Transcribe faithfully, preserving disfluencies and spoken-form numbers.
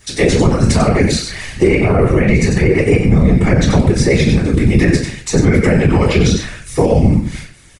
As one of the targets, they are ready to pay the eight million pounds compensation that would be needed to move Brendan Rodgers from